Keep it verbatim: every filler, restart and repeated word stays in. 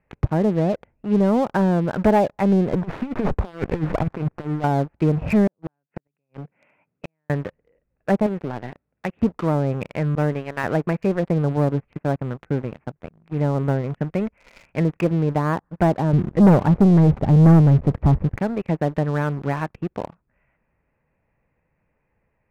part of it, you know. Um, but I, I mean, the hugest part is, I think, the love, the inherent love for the game. And, like, I just love it. I keep growing and learning, and I, like, my favorite thing in the world is to feel like I'm improving at something, you know, and learning something, and it's given me that. But, um, no, I think my, I know my success has come because I've been around rad people.